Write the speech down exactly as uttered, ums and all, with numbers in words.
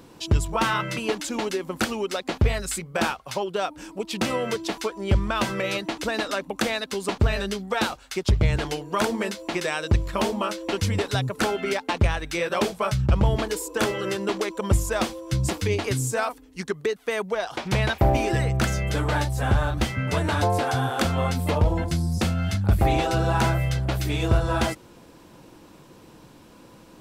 That's why I be intuitive and fluid like a fantasy bout. Hold up, what you doing with your foot in your mouth, man? Plan it like botanicals and plan a new route. Get your animal roaming, get out of the coma. Don't treat it like a phobia, I gotta get over. A moment is stolen in the wake of myself. So fear itself, you could bid farewell. Man, I feel it. The right time, when our time unfolds. I feel alive, I feel alive.